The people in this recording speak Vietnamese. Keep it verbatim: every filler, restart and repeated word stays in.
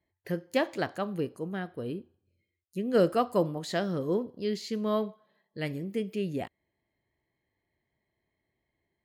thực chất là công việc của ma quỷ. Những người có cùng một sở hữu như Simon là những tiên tri giả.